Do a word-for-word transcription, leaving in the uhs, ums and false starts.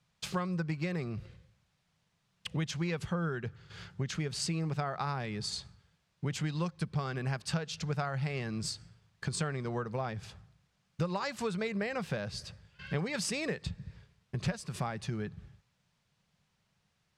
from the beginning, which we have heard, which we have seen with our eyes, which we looked upon and have touched with our hands concerning the word of life. The life was made manifest, and we have seen it and testified to it,